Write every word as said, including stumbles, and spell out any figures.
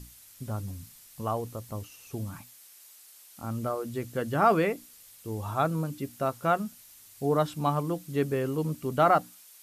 danau, laut atau sungai. Anda ojek ke Jawa, Tuhan menciptakan uras makhluk je belum tu darat.